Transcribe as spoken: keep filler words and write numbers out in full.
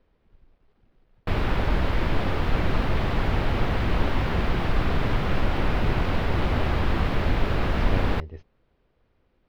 ないです。